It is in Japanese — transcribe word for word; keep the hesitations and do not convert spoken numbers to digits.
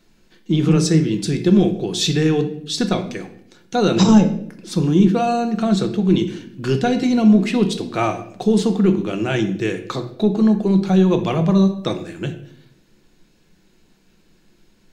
インフラ整備についてもこう指令をしてたわけよ。ただね、はい、そのインフラに関しては特に具体的な目標値とか拘束力がないんで、各国のこの対応がバラバラだったんだよね。